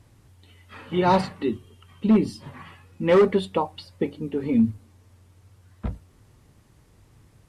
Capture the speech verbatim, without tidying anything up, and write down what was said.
He asked it, please, never to stop speaking to him.